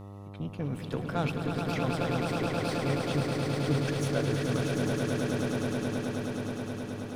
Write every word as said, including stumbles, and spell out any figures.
Piknikiem witał każdy, kto zrządzał swój który przedstawił